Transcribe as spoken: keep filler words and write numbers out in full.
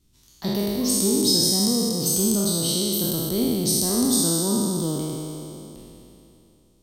Aquest costum s'assembla al costum dels vaixells de paper i espelmes del mont Udori.